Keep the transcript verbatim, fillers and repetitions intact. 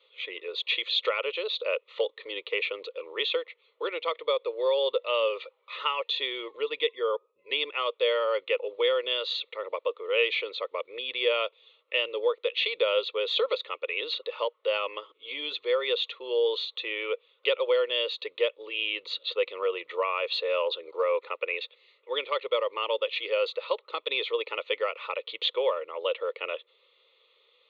She is Chief Strategist at Folk Communications and Research. We're going to talk about the world of how to really get your name out there, get awareness, talk about public relations, talk about media, and the work that she does with service companies to help them use various tools to get awareness, to get leads, so they can really drive sales and grow companies. We're going to talk about a model that she has to help companies really kind of figure out how to keep score, and I'll let her kind of